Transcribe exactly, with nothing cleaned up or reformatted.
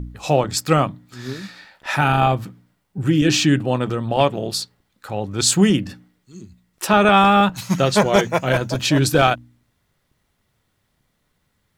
Hagström, mm-hmm. have reissued one of their models called the Swede. Mm. Ta-da! That's why I had to choose that.